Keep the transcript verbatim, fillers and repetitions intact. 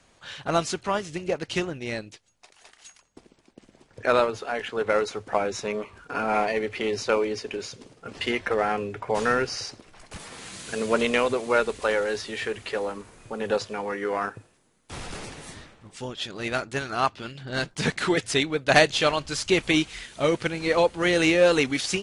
And I'm surprised he didn't get the kill in the end. Yeah, that was actually very surprising. Uh, A V P is so easy to peek around corners. And when you know that where the player is, you should kill him when he doesn't know where you are. Unfortunately, that didn't happen. Uh, Quitty with the headshot onto Skippy, opening it up really early. We've seen